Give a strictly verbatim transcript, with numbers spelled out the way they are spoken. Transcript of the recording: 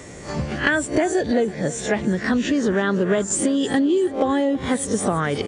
As desert locusts threaten the countries around the Red Sea, a new biopesticide